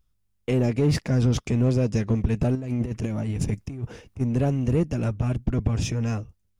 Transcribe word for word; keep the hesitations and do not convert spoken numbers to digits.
En aquells casos que no s'haja completat l'any de treball efectiu, tindran dret a la part proporcional.